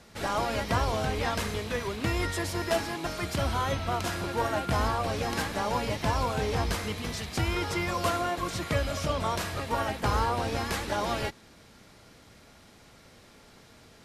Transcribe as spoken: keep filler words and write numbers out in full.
打我呀打我呀，面对我你却是表现得非常害怕。过来打我呀打我呀打我呀，你平时唧唧歪歪不是很能说吗？过来打我呀打我呀。